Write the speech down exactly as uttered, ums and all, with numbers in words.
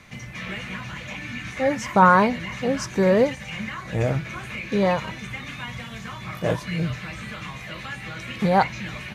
It's fine. It's good. Yeah. Yeah. That's good. Yep.